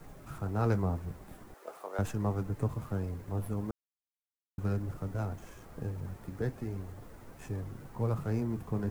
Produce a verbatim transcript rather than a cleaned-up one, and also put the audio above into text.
הכנה למוות, החוויה של מוות בתוך החיים, מה זה אומר ולד מחדש, טיבטים שכל החיים מתכוננים